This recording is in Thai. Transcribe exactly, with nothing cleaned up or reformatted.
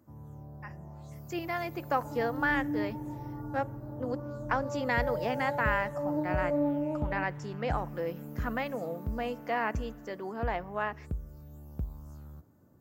จริงดังใน TikTok เยอะมากเลยแบบหนูเอาจริงนะหนูแยกหน้าตาของดาราของดาราจีนไม่ออกเลยทำให้หนูไม่กล้าที่จะดูเท่าไหร่เพราะว่า